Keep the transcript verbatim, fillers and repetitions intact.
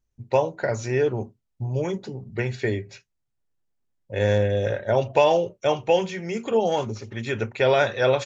um pão caseiro muito bem feito. É, é um pão, é um pão de micro-ondas, você acredita? Porque ela, ela